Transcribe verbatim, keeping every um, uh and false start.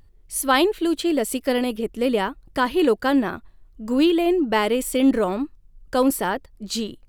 Swine फ्लूची लसीकरणे घेतलेल्या काही लोकांना गुइलेन बॅरे सिंड्रोम कंसात जी.